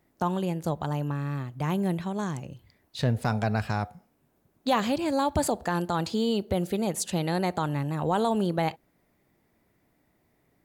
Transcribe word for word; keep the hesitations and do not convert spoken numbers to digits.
ต้องเรียนจบอะไรมาได้เงินเท่าไหร่เชิญฟังกันนะครับอยากให้เทนเล่าประสบการณ์ตอนที่เป็นฟิตเนสเทรนเนอร์ในตอนนั้นนะว่าเรามีแบบ